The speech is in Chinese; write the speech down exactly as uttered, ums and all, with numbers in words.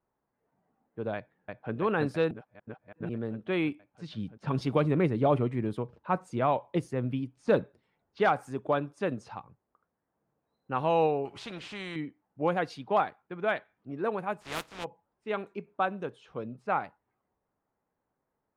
对不对？很多男生，你们对自己长期关系的妹子要求，觉得说他只要 S M V 正，价值观正常，然后兴趣不会太奇怪，对不对？你认为他只要这么这样一般的存在，